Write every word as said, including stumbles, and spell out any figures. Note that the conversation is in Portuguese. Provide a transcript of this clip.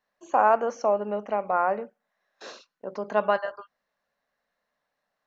Cansada só do meu trabalho. Eu tô trabalhando.